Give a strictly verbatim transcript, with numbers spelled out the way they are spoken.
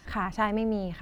ค่ะใช่ไม่มีค่ะ